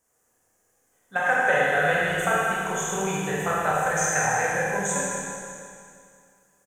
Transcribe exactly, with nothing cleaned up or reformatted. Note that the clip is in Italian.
La cappella venne infatti costruita e fatta affrescare per consentire